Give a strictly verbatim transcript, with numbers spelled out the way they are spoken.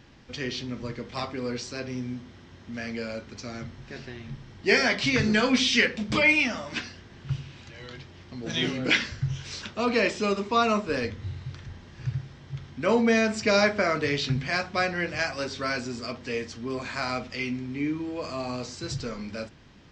Notation of like a popular setting manga at the time. Good thing. Yeah, Kia, no shit. Bam! Dude. I'm a weeb. Okay, so the final thing. No Man's Sky Foundation, Pathfinder and Atlas Rises updates will have a new uh, system that's